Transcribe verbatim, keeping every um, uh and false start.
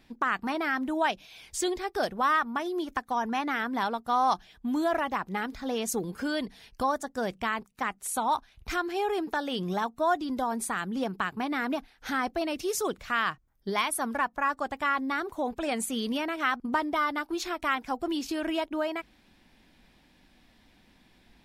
ปากแม่น้ำด้วยซึ่งถ้าเกิดว่าไม่มีตะกอนแม่น้ำแล้วแล้วก็เมื่อระดับน้ำทะเลสูงขึ้นก็จะเกิดการกัดเซาะทำให้ริมตลิ่งแล้วก็ดินดอนสามเหลี่ยมปากแม่น้ำเนี่ยหายไปในที่สุดค่ะและสำหรับปรากฏการณ์น้ำโขงเปลี่ยนสีเนี่ยนะคะบรรดานักวิชาการเขาก็มีชื่อเรียกด้วยนะ